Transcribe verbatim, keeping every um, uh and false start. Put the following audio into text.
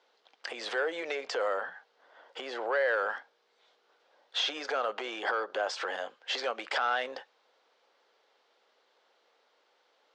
He's very unique to her. He's rare. She's going to be her best for him. She's going to be kind.